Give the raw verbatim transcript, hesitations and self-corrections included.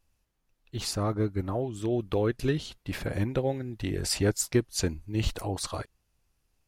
Ich sage genau so deutlich, die Veränderungen, die es jetzt gibt, sind nicht ausreichend.